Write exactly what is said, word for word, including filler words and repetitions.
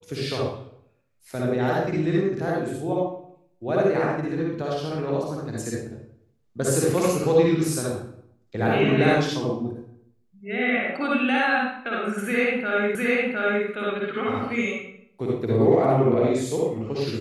في الشهر، فانا بيعدي الليمت بتاع الاسبوع ولا بيعدي الليمت بتاع الشهر اللي هو اصلا كان ستة، بس الفصل فاضي للسنه، العيال كلها مش موجوده. ياه كلها. طب ازاي طيب ازاي طيب طب بتروح فين؟ كنت بروح انا واللؤي الصبح نخش